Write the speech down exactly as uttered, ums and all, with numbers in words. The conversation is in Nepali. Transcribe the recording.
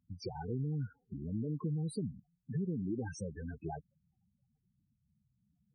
जाडोमा लन्डनको मौसम धेरै निराशाजनक लाग्छ।